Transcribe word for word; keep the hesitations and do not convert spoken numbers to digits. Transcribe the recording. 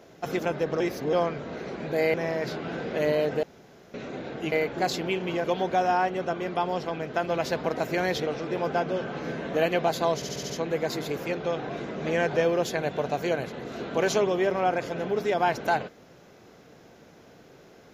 Las cifras de producción de, eh, de y que casi mil millones, como cada año también vamos aumentando las exportaciones, y los últimos datos del año pasado son de casi seiscientos millones de euros en exportaciones. Por eso el Gobierno de la región de Murcia va a estar